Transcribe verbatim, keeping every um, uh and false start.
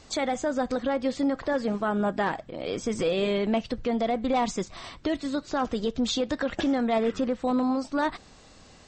Çərəsi Azadlıq Radiosu nöqtə az ünvanına da e, siz e, məktub göndərə bilərsiniz. dörd yüz otuz altı yetmiş yeddi qırx iki nömrəli telefonumuzla